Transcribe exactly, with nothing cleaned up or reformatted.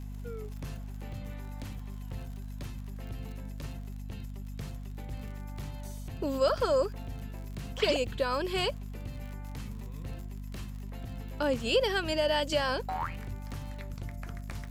वो क्या एक क्राउन है? और ये रहा मेरा राजा।